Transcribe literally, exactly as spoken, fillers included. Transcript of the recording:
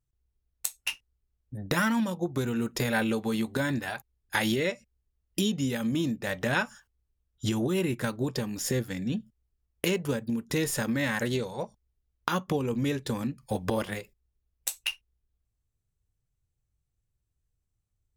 Dano ma gubedo lutela lobo Uganda aye Idi Amin Dada, Yoweri Kaguta Museveni, Edward Mutesa me aryo, Apollo Milton Obote.